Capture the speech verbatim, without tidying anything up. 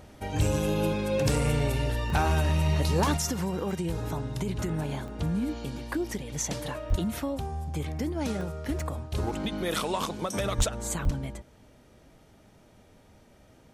Niet meer uit. Het laatste vooroordeel van Dirk de Noyael. Nu in de culturele centra. Info dirk de noyael punt com. Er wordt niet meer gelachen met mijn accent. Samen met